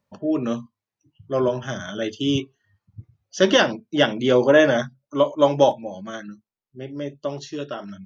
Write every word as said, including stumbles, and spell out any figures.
พูดเนาะเราลองหาอะไรที่สักอย่างอย่างเดียวก็ได้นะลองลองบอกหมอมาเนาะไม่ไม่ต้องเชื่อตามนั้น